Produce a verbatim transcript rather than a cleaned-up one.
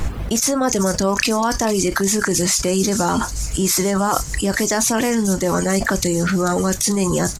いつまでも東京あたりでぐずぐずしていれば、いずれは焼け出されるのではないかという不安は常にあった。